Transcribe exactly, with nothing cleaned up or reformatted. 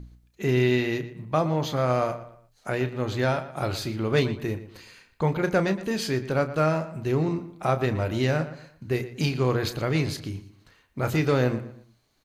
Eh, vamos a, a irnos ya al siglo veinte. Concretamente se trata de un Ave María de Igor Stravinsky, nacido en